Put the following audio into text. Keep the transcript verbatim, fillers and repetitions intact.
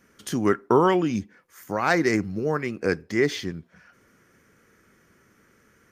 to an early Friday morning edition